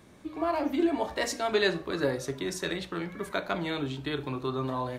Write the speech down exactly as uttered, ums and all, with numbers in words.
Que maravilha, amortece que é uma beleza. Pois é, esse aqui é excelente pra mim pra eu ficar caminhando o dia inteiro quando eu tô dando aula.